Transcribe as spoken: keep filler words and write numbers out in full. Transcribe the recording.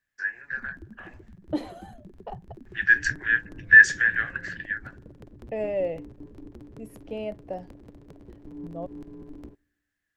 ainda, né? Então, comida desce melhor no frio, né? É, esquenta. Nossa.